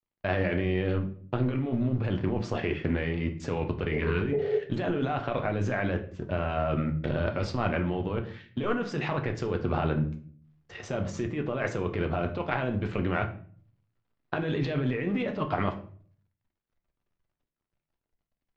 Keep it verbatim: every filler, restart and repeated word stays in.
آه يعني خلينا نقول مو مو بهيلثي، مو بصحيح انه يتسوى بالطريقه هذه. الجانب الاخر على زعلة آم، آه، عثمان على الموضوع، لو نفس الحركه تسوت بهالاند، حساب السيتي طلع سوى كذا بهالاند، اتوقع هالاند بيفرق معه. انا الاجابه اللي عندي اتوقع ما